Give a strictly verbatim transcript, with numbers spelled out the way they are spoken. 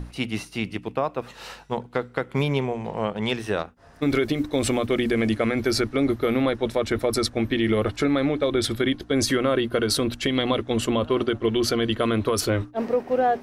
пятидесяти депутатов, ну, как, как минимум, нельзя. Între timp, consumatorii de medicamente se plâng că nu mai pot face față scumpirilor. Cel mai mult au de suferit pensionarii, care sunt cei mai mari consumatori de produse medicamentoase. Am procurat